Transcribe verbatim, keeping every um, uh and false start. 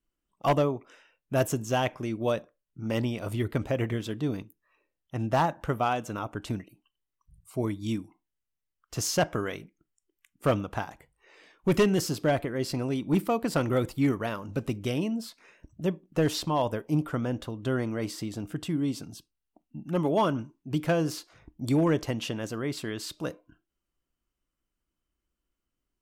Although that's exactly what many of your competitors are doing. And that provides an opportunity for you to separate from the pack. Within This Is Bracket Racing Elite, we focus on growth year-round, but the gains, they're, they're small, they're incremental during race season for two reasons. Number one, because your attention as a racer is split.